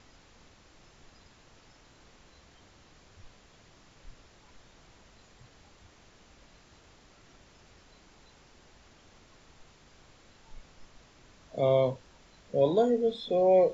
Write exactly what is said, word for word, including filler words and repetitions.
اه والله بص هو